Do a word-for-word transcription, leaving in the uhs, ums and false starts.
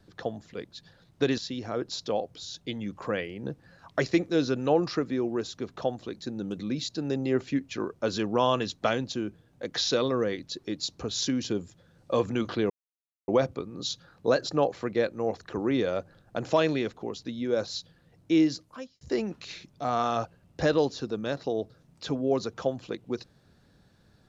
conflict. That is, see how it stops in Ukraine. I think there's a non-trivial risk of conflict in the Middle East in the near future, as Iran is bound to accelerate its pursuit of, of nuclear weapons. Let's not forget North Korea. And finally, of course, the U S is, I think, uh, pedal to the metal towards a conflict with